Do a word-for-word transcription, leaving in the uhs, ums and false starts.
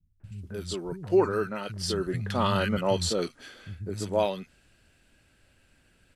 as a reporter, not serving time, and also as a volunteer.